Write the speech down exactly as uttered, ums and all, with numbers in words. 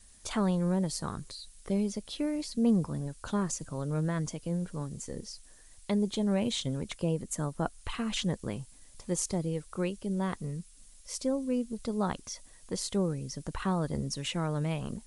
Italian Renaissance, there is a curious mingling of classical and romantic influences, and the generation which gave itself up passionately to the study of Greek and Latin still read with delight the stories of the paladins of Charlemagne,